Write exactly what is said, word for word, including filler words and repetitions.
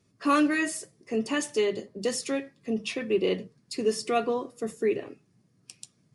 Congress contested district contributed to the struggle for freedom.